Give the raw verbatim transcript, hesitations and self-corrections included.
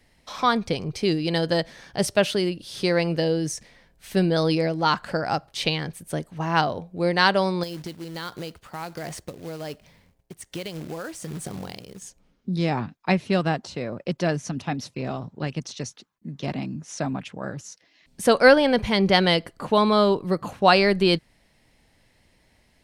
haunting too. You know, the especially hearing those familiar lock her up chants. It's like, wow, we're not only did we not make progress, but we're like, it's getting worse in some ways. Yeah, I feel that too. It does sometimes feel like it's just getting so much worse. So early in the pandemic, Cuomo required the